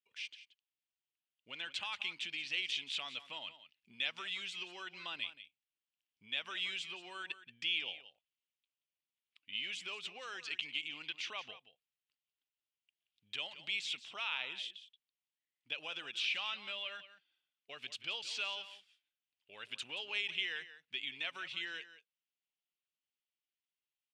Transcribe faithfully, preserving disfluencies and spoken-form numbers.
When they're talking to these agents on the phone, never use the word money. Never use the word deal. Use those words, it can get you into trouble. Don't be surprised that whether it's Sean Miller, or if it's Bill Self, or if it's Will Wade here, that you never hear